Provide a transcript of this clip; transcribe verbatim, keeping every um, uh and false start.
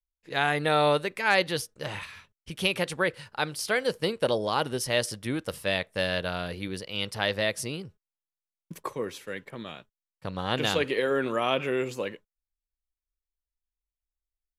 I know. The guy just... Uh, he can't catch a break. I'm starting to think that a lot of this has to do with the fact that uh, he was anti-vaccine. Of course, Frank. Come on. Come on just now. Just like Aaron Rodgers, like...